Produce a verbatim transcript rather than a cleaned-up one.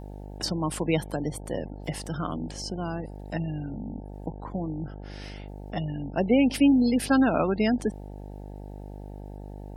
som man får veta lite efterhand sådär. Och hon, det är en kvinnlig flanör och det är inte